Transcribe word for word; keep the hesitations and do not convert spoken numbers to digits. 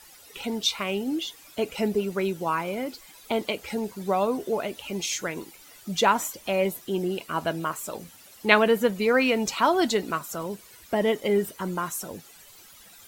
can change, it can be rewired, and it can grow or it can shrink, just as any other muscle. Now, it is a very intelligent muscle, but it is a muscle.